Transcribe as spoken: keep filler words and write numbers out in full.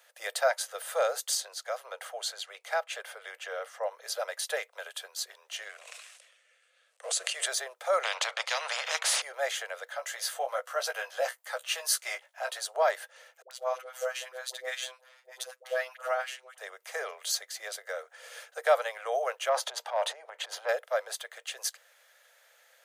The attack's the first since government forces recaptured Fallujah from Islamic State militants in June. Prosecutors in Poland have begun the exhumation of the country's former president Lech Kaczynski and his wife as part of a fresh investigation into the plane crash in which they were killed six years ago. The governing Law and Justice Party, which is led by Mister Kaczynski,